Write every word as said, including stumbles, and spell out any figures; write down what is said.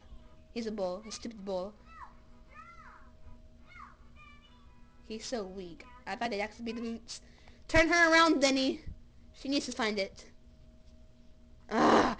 He's a bull. A stupid bull. He's so weak. I've had to activate the boots. Turn her around, Denny. She needs to find it. Ah,